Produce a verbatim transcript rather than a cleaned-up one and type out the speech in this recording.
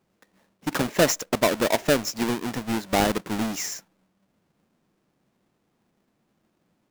He confessed about the offence during interviews by the police.